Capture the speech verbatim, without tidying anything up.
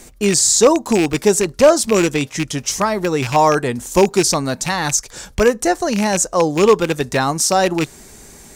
is so cool because it does motivate you to try really hard and focus on the task, but it definitely has a little bit of a downside, which